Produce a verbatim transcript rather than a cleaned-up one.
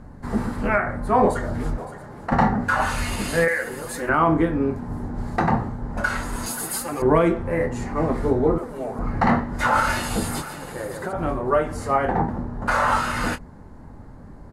Alright, it's almost got me. There we go. See, now I'm getting on the right edge. I'm going to go a little bit more. Okay, it's cutting on the right side.